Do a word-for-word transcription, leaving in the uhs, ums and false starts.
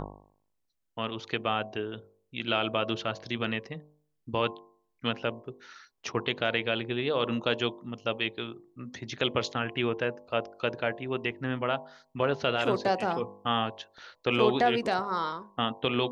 और उसके बाद ये लाल बहादुर शास्त्री बने थे, बहुत मतलब छोटे कार्यकाल के लिए, और उनका जो मतलब एक फिजिकल पर्सनालिटी होता है, कद कद काठी, वो देखने में बड़ा बड़ा साधारण छोटा था। हाँ, तो लोग छोटा भी था। हाँ हाँ तो लोग